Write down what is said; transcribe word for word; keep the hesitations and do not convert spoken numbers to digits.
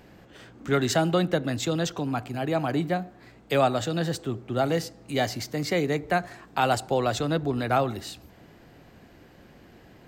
priorizando intervenciones con maquinaria amarilla, evaluaciones estructurales y asistencia directa a las poblaciones vulnerables.